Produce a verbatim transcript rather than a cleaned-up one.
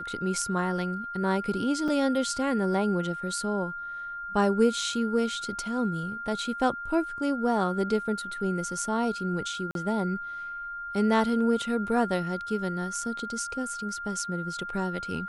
looked at me smiling, and I could easily understand the language of her soul, by which she wished to tell me that she felt perfectly well the difference between the society in which she was then, and that in which her brother had given us such a disgusting specimen of his depravity.